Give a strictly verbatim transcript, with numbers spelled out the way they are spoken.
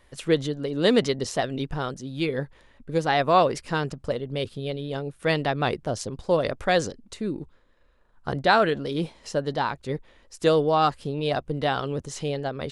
It's rigidly limited to seventy pounds a year, because I have always contemplated making any young friend I might thus employ a present, too. Undoubtedly, said the doctor, still walking me up and down with his hand on my